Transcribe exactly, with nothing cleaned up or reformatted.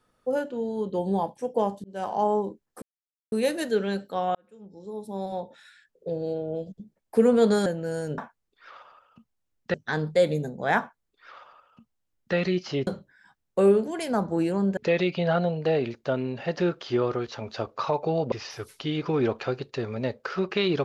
해도 너무 아플 것 같은데 아우 그 얘기 들으니까 좀 무서워서 어 그러면은 때 안 때리는 거야? 때리지 얼굴이나 뭐 이런 데 때리긴 하는데 일단 헤드 기어를 장착하고 디스 끼고 이렇게 하기 때문에 크게 이렇게